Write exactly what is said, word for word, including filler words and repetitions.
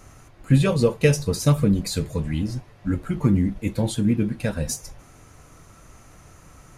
Plusieurs orchestres symphoniques se produisent, le plus connu étant celui de Bucarest.